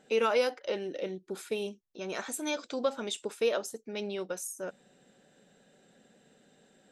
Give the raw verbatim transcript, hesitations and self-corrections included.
ايه رأيك ال البوفيه؟ يعني انا حاسه ان هي خطوبه فمش بوفيه او ست منيو بس.